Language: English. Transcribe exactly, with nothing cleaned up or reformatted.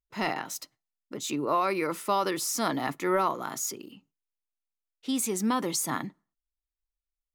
Past. But you are your father's son after all, I see. He's his mother's son.